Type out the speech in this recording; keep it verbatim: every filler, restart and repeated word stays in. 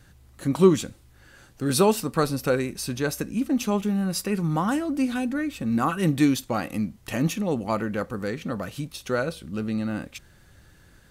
Conclusion. The results of the present study suggest that even children in a state of mild dehydration, not induced by intentional water deprivation or by heat stress or living in a